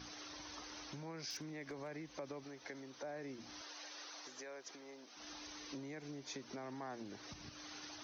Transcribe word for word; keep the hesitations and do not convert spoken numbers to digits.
Можешь мне говорить подобный комментарий, сделать мне нервничать нормально.